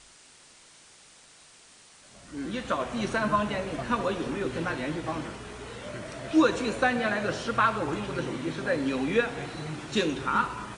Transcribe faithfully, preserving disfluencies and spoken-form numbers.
你找第三方鉴定，看我有没有跟他联系方式。过去三年来的十八个我用过的手机是在纽约警察